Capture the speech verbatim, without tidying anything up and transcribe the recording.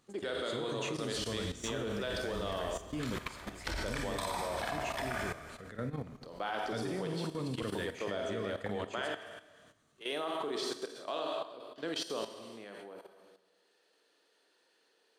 Mindig ebben gondolkozom, és még mielőtt lett volna, lett volna a változó, hogy kifigyeljük tovább vinni a kormány. Én akkor is, nem is tudom, milyen volt.